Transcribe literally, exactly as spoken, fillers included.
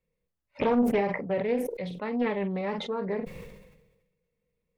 Frantziak, berriz, Espainiaren mehatxua gertu